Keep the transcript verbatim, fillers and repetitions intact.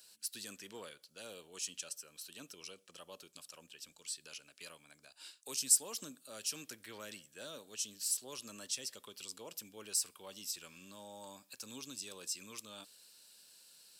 Студенты и бывают, да, очень часто там, студенты уже подрабатывают на втором-третьем курсе, даже на первом иногда. Очень сложно о чем-то говорить, да, очень сложно начать какой-то разговор, тем более с руководителем, но это нужно делать, и нужно